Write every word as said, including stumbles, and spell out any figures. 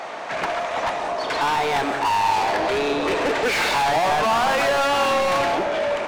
I am Ali.